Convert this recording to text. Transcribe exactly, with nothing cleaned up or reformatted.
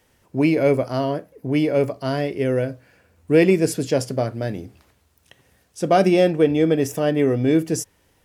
We over our, we over I era. Really, this was just about money. So by the end, when Newman is finally removed to